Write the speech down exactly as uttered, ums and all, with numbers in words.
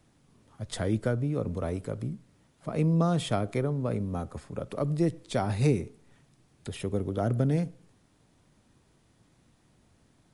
अच्छाई का भी और बुराई का भी। व इम्मा शाकिरम व इम्मा कफूरा, तो अब जो चाहे तो शुक्रगुजार बने